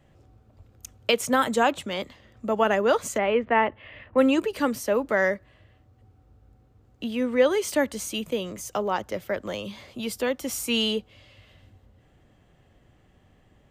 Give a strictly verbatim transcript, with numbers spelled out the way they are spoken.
it's not judgment, but what I will say is that when you become sober, you really start to see things a lot differently. You start to see